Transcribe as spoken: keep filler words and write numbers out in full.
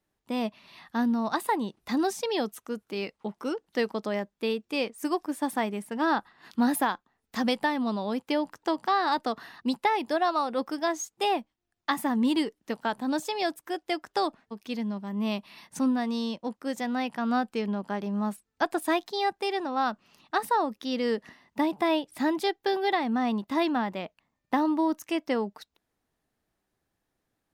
であの朝に楽しみを作っておくということをやっていて、すごく些細ですが、まあ、朝食べたいものを置いておくとか、あと見たいドラマを録画して朝見るとか楽しみを作っておくと起きるのがねそんなに億劫じゃないかなっていうのがあります。あと最近やっているのは、朝起きるだいたいさんじゅっぷんぐらい前にタイマーで暖房をつけておく